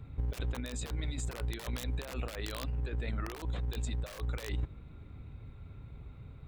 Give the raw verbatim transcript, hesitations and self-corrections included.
Pertenece administrativamente al raión de Temriuk del citado krai.